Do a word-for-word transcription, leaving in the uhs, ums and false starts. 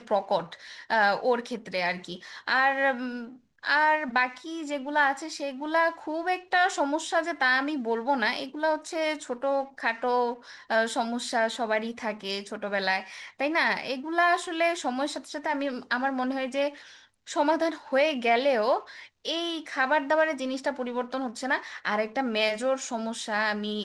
প্রকট আহ, ওর ক্ষেত্রে আর কি। আর উম, আর বাকি যেগুলা আছে সেগুলা খুব একটা সমস্যা যে তা আমি বলবো না, এগুলা হচ্ছে ছোট খাটো আহ, সমস্যা সবারই থাকে ছোটবেলায়, তাই না? এগুলা আসলে সময়ের সাথে সাথে আমি আমার মনে হয় যে সমাধান হয়ে গেলেও এই খাবার দাবারের জিনিসটা পরিবর্তন হচ্ছে না। আর একটা মেজর সমস্যা আমি